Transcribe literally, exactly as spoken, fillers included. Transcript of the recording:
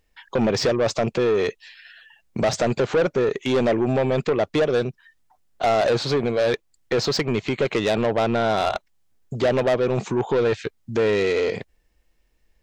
comercial bastante, bastante fuerte y en algún momento la pierden, uh, eso, eso significa que ya no van a, ya no va a haber un flujo de, de